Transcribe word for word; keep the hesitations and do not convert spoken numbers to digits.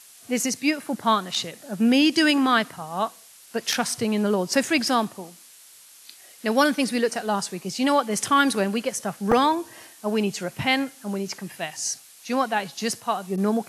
there's this beautiful partnership of me doing my part, but trusting in the Lord. So, for example, you know, one of the things we looked at last week is, you know what, there's times when we get stuff wrong and we need to repent and we need to confess. Do you know what? That is just part of your normal